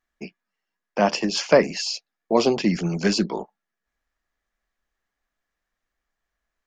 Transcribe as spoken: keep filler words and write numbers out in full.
that his face wasn't even visible.